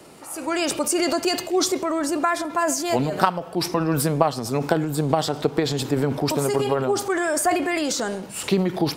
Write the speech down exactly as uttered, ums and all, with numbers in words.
Sigurisht, po cili do t'jetë kushti për Lulzim Bashën pas zgjedhjeve? Po nuk ka më kusht për Lulzim Bashën, se nuk ka Lulzim Basha këtë peshën që t'i vim kushtin e për të bërë. Po si kemi kusht për Sali Berishën? S'kemi kusht